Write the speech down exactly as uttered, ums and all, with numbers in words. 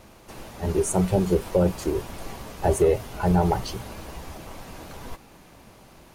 and is sometimes referred to as a "hanamachi".